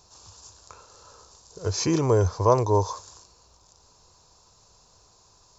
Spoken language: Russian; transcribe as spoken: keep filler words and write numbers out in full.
фильмы ван гог